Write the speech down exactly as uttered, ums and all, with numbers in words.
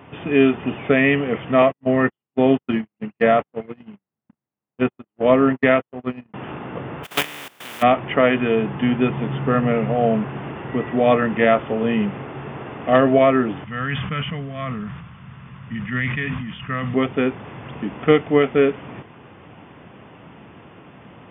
This is the same, if not more explosive than gasoline. This is water and gasoline. Please do not try to do this experiment at home with water and gasoline. Our water is very special water. You drink it, you scrub with it, you cook with it,